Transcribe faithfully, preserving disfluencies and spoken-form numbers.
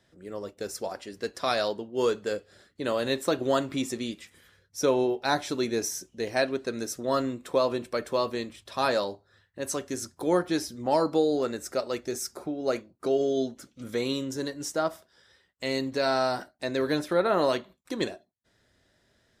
you know, like the swatches, the tile, the wood, the, you know, and it's like one piece of each. So actually this, they had with them this one twelve inch by twelve inch tile, and it's like this gorgeous marble, and it's got like this cool like gold veins in it and stuff. And, uh, and they were going to throw it out, and I'm like, give me that.